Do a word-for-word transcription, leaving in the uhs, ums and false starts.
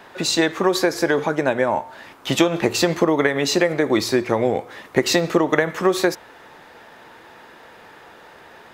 피씨의 프로세스를 확인하며 기존 백신 프로그램이 실행되고 있을 경우 백신 프로그램 프로세스